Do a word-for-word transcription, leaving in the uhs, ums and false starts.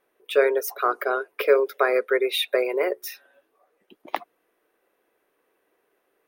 Jonas Parker killed by a British bayonet.